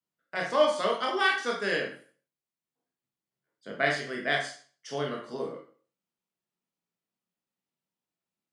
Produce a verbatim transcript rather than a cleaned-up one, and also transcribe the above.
That's also a laxative. So basically, that's Troy McClure.